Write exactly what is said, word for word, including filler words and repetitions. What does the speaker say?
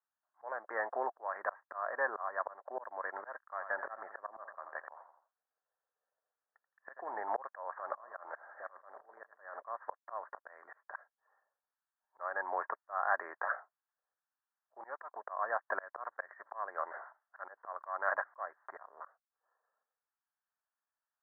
Molempien kulkua hidastaa edellä ajavan kuormurin verkkaisen rämisevä matkanteko. Sekunnin murto-osan ajan erotan kuljettajan kasvot taustapeilistä. Nainen muistuttaa äiditä. Kun jotakuta ajattelee tarpeeksi paljon, hänet alkaa nähdä kaikkialla.